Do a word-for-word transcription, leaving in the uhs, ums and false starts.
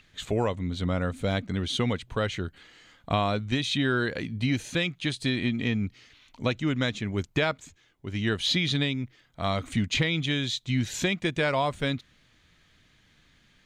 Four of them, as a matter of fact, and there was so much pressure. Uh, this year, do you think just in, in, like you had mentioned, with depth, with a year of seasoning, uh, a few changes, do you think that that offense